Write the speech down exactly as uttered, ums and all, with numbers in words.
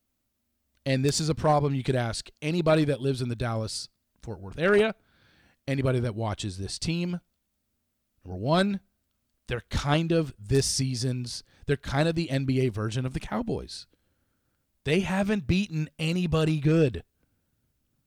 And this is a problem you could ask anybody that lives in the Dallas-Fort Worth area, anybody that watches this team. Number one, they're kind of this season's, they're kind of the N B A version of the Cowboys. They haven't beaten anybody good.